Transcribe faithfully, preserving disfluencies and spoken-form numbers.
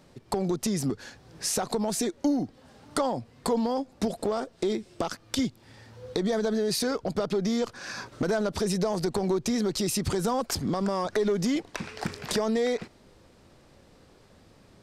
Congotisme, ça a commencé où? Quand? Comment? Pourquoi? Et par qui? Eh bien, mesdames et messieurs, on peut applaudir Madame la présidente de Congotisme qui est ici présente, Maman Elodie, qui en est